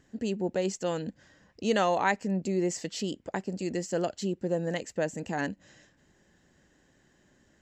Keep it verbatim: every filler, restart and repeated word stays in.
people based on, you know, I can do this for cheap. I can do this a lot cheaper than the next person can.